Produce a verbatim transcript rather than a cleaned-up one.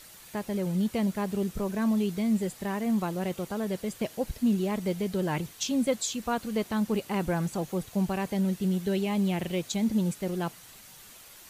Statele Unite în cadrul programului de înzestrare în valoare totală de peste opt miliarde de dolari. cincizeci și patru de tancuri Abrams au fost cumpărate în ultimii doi ani, iar recent Ministerul